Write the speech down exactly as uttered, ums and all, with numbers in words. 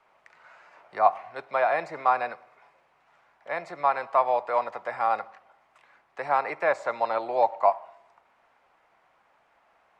Ja nyt meidän ensimmäinen, ensimmäinen tavoite on, että tehdään, tehdään itse semmoinen luokka,